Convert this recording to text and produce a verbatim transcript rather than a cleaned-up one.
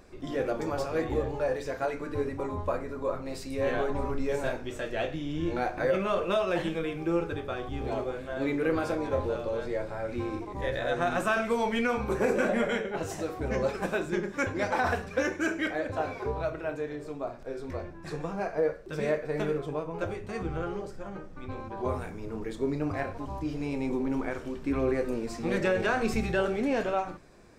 Iya, tapi masalahnya gue enggak, Riz, kali gue tiba-tiba lupa gitu, gue amnesia, ya, gue nyuruh dia bisa, bisa jadi. Enggak, ayo. Mungkin lo, lo lagi ngelindur tadi pagi gimana? Ngelindurnya masa minta botol sih ya kali. Ya, Hasan, gue mau minum. Astagfirullahaladzim. Enggak ada. Ayo, San, enggak beneran serius, sumpah. Ayo, sumpah. Sumpah enggak? Ayo, tapi, saya saya nyuruh sumpah apa enggak? Tapi, tapi beneran lo sekarang minum? Gue enggak minum, Riz. Gue minum air putih nih, nih gue minum air putih, lo lihat nih isinya. Enggak, jangan-jangan isi di dalam ini adalah